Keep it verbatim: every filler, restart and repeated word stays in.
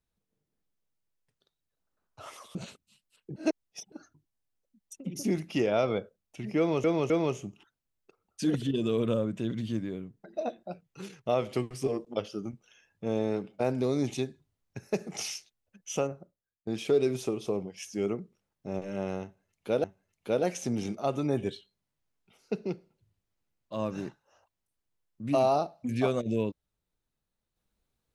Türkiye abi. Türkiye olmasın, olmasın, olmasın. Türkiye doğru abi. Tebrik ediyorum. Abi çok zor başladın. Ee, ben de onun için sana şöyle bir soru sormak istiyorum. Ee, gala- galaksimizin adı nedir? Abi bir A, vizyon adı oldu.